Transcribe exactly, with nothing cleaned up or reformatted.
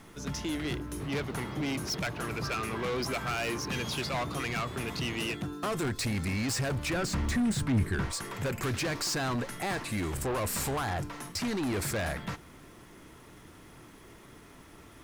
It's a T V. You have a complete spectrum of the sound, the lows, the highs, and it's just all coming out from the T V. Other T Vs have just two speakers that project sound at you for a flat, tinny effect.